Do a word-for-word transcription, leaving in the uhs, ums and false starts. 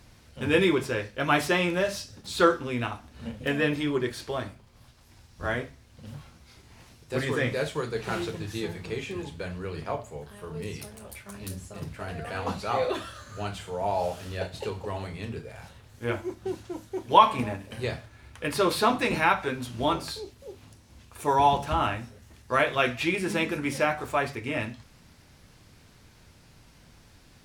And then he would say, am I saying this? Certainly not. And then he would explain. Right? That's what do you where, think? That's where the concept of deification has been really helpful for me in, in trying to balance out once for all and yet still growing into that. Yeah. Walking in it. Yeah. And so something happens once for all time, right? Like Jesus ain't going to be sacrificed again.